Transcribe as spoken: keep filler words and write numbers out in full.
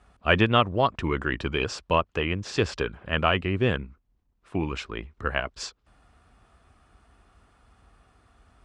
I did not want to agree to this, but they insisted, and I gave in. Foolishly, perhaps.